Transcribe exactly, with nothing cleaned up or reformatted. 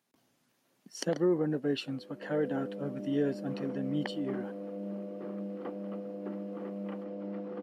Several renovations were carried out over the years until the Meiji era.